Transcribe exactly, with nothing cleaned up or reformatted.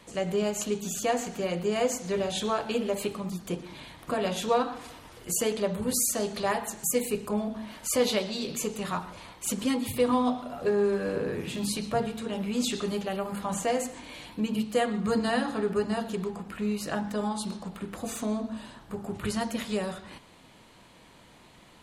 La déesse Laetitia, c'était la déesse de la joie et de la fécondité. Pourquoi la joie, ça éclabousse, ça éclate, c'est fécond, ça jaillit, et cetera. C'est bien différent, euh, je ne suis pas du tout linguiste, je connais que la langue française, mais du terme bonheur, le bonheur qui est beaucoup plus intense, beaucoup plus profond, beaucoup plus intérieur.